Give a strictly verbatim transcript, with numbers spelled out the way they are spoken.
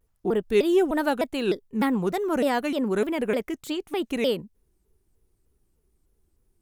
ஒரு பெரிய உணவகத்தில் நான் முதன்முறையாக என் உறவினர்களுக்கு ட்ரீட் வைக்கிறேன்.